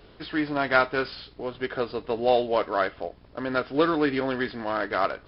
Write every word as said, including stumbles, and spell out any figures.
The reason I got this was because of the Lulwood rifle. I mean, that's literally the only reason why I got it.